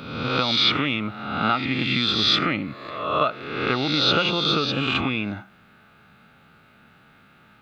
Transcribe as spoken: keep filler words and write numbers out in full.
film Scream, not to be confused with Scream, but there will be special episodes in between.